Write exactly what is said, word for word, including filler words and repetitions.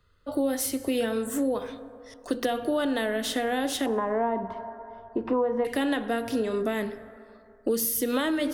kuwa siku ya mvua, kutakuwa na rasharasha na radi. Ikiwezekana baki nyumbani. Usimame